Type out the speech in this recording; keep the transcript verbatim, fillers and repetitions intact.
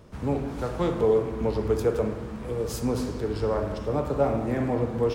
Ну, какой был, может быть, в этом э, смысл переживания, что она тогда не может больше